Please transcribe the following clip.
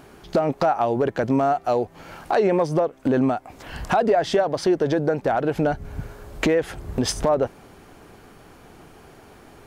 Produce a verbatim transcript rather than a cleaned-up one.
تنقع أو بركة ماء أو أي مصدر للماء. هذه أشياء بسيطة جدا تعرفنا كيف نصطاد